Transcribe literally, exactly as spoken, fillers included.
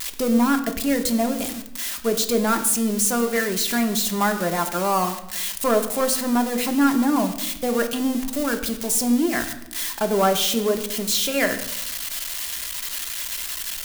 did not appear to know them, which did not seem so very strange to Margaret after all, for of course her mother had not known there were any poor people so near, otherwise she would have shared